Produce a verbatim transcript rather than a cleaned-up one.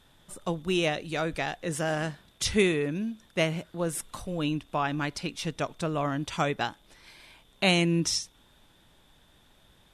Aware yoga is a term that was coined by my teacher, Doctor Lauren Tober. And